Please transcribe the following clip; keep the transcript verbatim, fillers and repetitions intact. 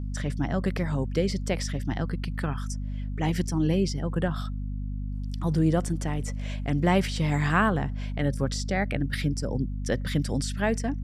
Het geeft mij elke keer hoop. Deze tekst geeft mij elke keer kracht. Blijf het dan lezen, elke dag. Al doe je dat een tijd en blijf het je herhalen en het wordt sterk en het begint te, on- het begint te ontspruiten.